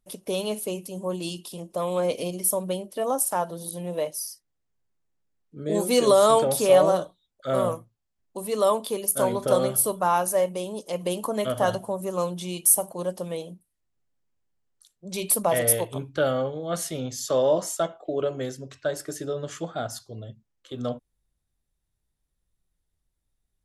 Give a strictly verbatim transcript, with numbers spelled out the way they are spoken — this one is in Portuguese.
que tem efeito em Rolik, então é- eles são bem entrelaçados os universos. O Meu Deus, vilão então que ela. só. Ah, Ah, o vilão que eles estão ah, lutando em então. Tsubasa é bem, é bem conectado Aham. com o vilão de, de Sakura também. De Tsubasa, É, desculpa. então, assim, só Sakura mesmo que tá esquecida no churrasco, né? Que não